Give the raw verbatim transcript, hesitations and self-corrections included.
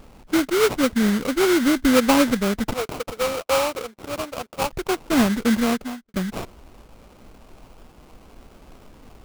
His use with me, it really would be advisable to take such a very old, important, and practical friend into our confidence.